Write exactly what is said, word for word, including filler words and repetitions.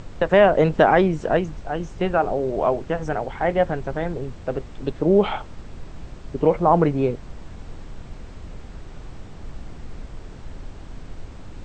انت فاهم، انت عايز عايز عايز تزعل او او تحزن او حاجه، فانت فاهم انت بت... بتروح بتروح لعمرو دياب.